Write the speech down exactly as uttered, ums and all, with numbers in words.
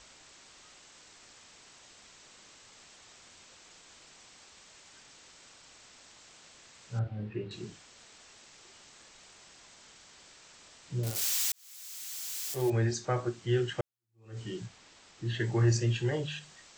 Ah, entendi. Não. Pô, mas esse papo aqui, eu te falo aqui, ele chegou recentemente.